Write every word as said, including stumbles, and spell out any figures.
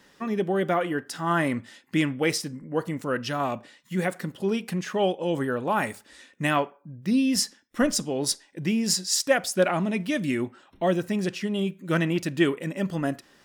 don't need to worry about your time being wasted working for a job. You have complete control over your life. Now, these principles, these steps that I'm going to give you are the things that you're going to need to do and implement